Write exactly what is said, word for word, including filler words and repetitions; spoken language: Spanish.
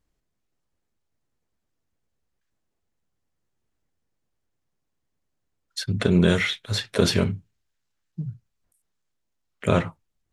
Es entender la situación. Claro.